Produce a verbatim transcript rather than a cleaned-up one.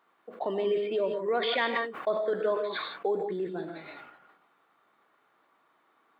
community of Russian Orthodox old believers.